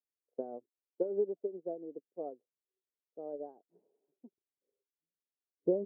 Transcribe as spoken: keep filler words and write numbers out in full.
So those are the things I need to plug. That's all I got. Thank